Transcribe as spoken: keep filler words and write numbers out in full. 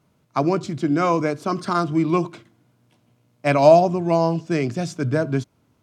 I want you to know that sometimes we look at all the wrong things. That's the devil.